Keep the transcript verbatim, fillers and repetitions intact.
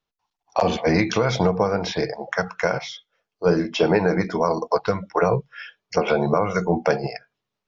Els vehicles no poden ser en cap cas l'allotjament habitual o temporal dels animals de companyia.